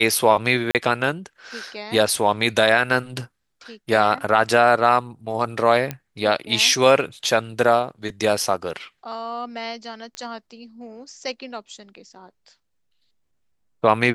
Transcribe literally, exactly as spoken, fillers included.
ए स्वामी विवेकानंद, ठीक है। या स्वामी दयानंद, ठीक या है। राजा राम मोहन रॉय, या ठीक है। ईश्वर चंद्र विद्यासागर। अ मैं जाना चाहती हूँ सेकंड ऑप्शन के साथ। स्वामी